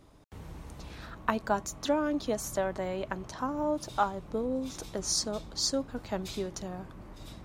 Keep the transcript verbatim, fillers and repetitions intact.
I got drunk yesterday and thought I built a su- supercomputer.